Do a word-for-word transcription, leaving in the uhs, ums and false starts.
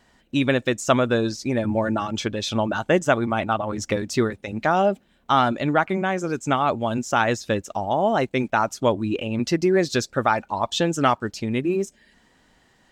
even if it's some of those, you know, more non-traditional methods that we might not always go to or think of, um, and recognize that it's not one size fits all. I think that's what we aim to do, is just provide options and opportunities.